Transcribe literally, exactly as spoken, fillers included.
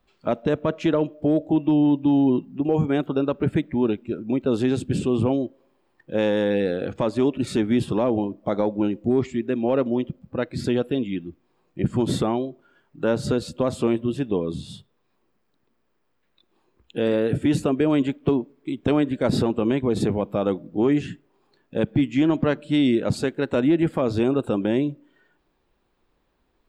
até para tirar um pouco do, do, do movimento dentro da prefeitura, que muitas vezes as pessoas vão é, fazer outro serviço lá, pagar algum imposto, e demora muito para que seja atendido, em função dessas situações dos idosos. É, fiz também uma, tem uma indicação também, que vai ser votada hoje, é, pedindo para que a Secretaria de Fazenda também